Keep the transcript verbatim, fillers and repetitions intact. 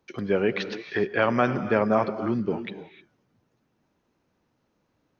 Unverrickt et Hermann Bernhard Lundborg.